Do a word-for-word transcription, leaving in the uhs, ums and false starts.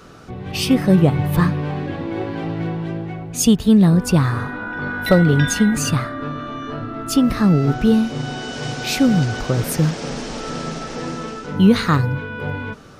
诗和远方。细听楼角风铃轻响，近看无边树影婆娑。余杭